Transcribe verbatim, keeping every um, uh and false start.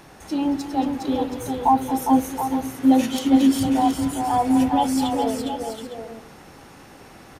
Change contains offices, luxury suites and restaurants.